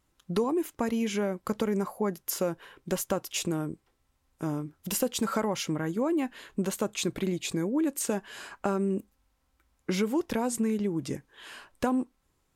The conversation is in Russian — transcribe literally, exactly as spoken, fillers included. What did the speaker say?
доме в Париже, который находится достаточно, в достаточно хорошем районе, на достаточно приличной улице, живут разные люди. Там